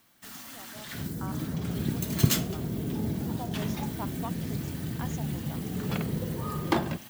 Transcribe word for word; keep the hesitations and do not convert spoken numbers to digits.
Avoir à des mots de cinéma, tout en restant parfois critique à son regard.